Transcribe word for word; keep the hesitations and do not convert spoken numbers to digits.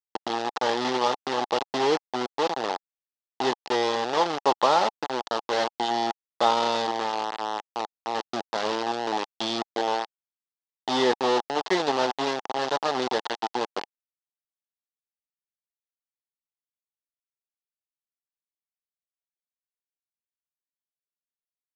ahí va a ser un partido de fútbol, no. Y es que no, mi papá nunca fue así fan, no, no quizá en ningún equipo. Y eso como que viene más bien como de la familia casi siempre.